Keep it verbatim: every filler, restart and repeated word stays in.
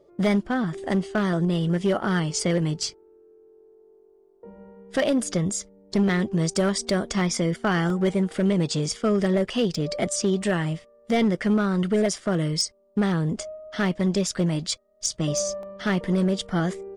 then path and file name of your I S O image. For instance, to mount M O S D O S dot I S O file within From Images folder located at C drive, then the command will as follows: mount hyphen disk image space hyphen image path